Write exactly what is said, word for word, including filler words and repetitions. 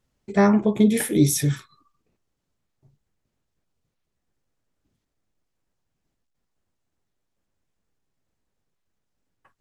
Tá um pouquinho difícil.